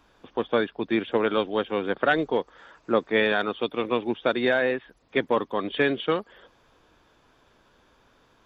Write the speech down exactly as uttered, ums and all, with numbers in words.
puesto a discutir sobre los huesos de Franco. Lo que a nosotros nos gustaría es que por consenso